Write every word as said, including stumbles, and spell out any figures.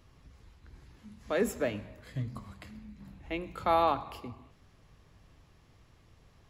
Pois bem. Hancock. Hancock.